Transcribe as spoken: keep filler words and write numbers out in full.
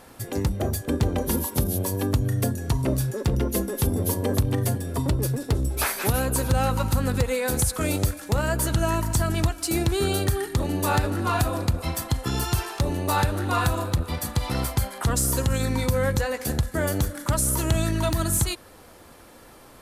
Words of love upon the video screen. Words of love, tell me, what do you mean? Um my, um my, oh. Um my, um my, oh. Across the room you were a delicate friend. Across the room, don't wanna see